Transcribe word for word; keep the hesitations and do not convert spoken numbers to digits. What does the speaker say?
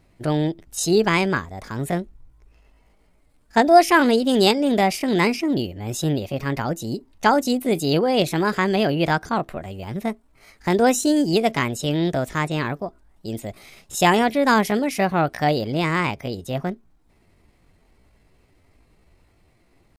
中骑白马的唐僧。很多上了一定年龄的剩男剩女们心里非常着急，着急自己为什么还没有遇到靠谱的缘分，很多心仪的感情都擦肩而过，因此想要知道什么时候可以恋爱，可以结婚。